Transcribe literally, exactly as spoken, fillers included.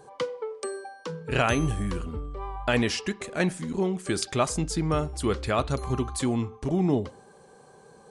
Reinhören. Eine Stückeinführung fürs Klassenzimmer zur Theaterproduktion Bruno.